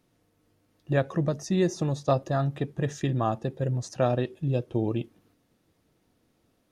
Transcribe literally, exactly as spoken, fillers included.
Le acrobazie sono state anche pre-filmate per mostrare gli attori.